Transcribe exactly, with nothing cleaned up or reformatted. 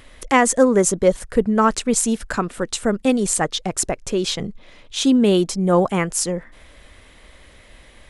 As Elizabeth could not receive comfort from any such expectation, she made no answer.